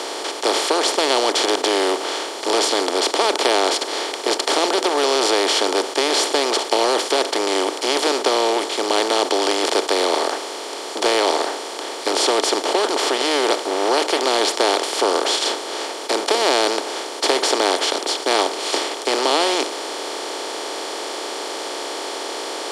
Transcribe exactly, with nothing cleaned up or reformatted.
The first thing I want you to do listening to this podcast is to come to the realization that these things are affecting you even though you might not believe that they are. They are. And so it's important for you to recognize that first and then take some actions. Now, in my